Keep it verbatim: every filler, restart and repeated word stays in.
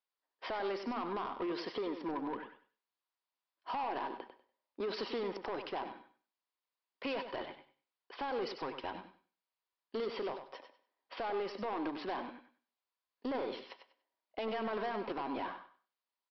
Sallys mamma och Josefins mormor. Harald, Josefins pojkvän. Peter, Sallys pojkvän. Liselott, Sallys barndomsvän. Leif, en gammal vän till Vanja.